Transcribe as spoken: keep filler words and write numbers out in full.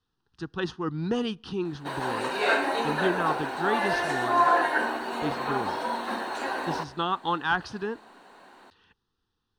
It's a place where many kings were born. And here now, the greatest one is born. This is not on accident.